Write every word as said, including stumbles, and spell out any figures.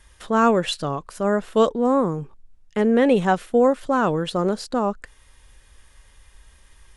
Flower stalks are a foot long, and many have four flowers on a stalk.